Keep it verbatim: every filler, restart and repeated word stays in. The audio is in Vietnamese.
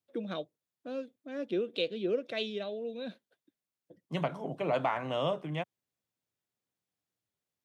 trung học, nó, nó kiểu kẹt ở giữa, nó cay gì đâu luôn á. Nhưng mà có một cái loại bạn nữa tôi nhớ